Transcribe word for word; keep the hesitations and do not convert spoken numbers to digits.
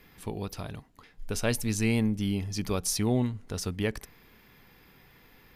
Verurteilung. Das heißt, wir sehen die Situation, das Objekt